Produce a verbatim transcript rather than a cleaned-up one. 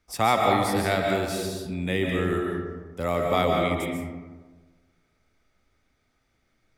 top, I used to have this neighbor that I would buy weed from.